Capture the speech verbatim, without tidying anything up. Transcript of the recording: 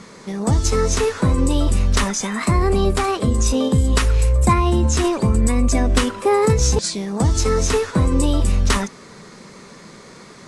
我就喜欢你，超想和你在一起，在一起我们就比个心。是我就喜欢你，超。